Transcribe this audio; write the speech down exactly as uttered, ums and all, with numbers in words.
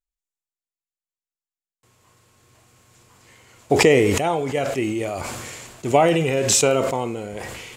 Okay, now we got the uh, dividing head set up on the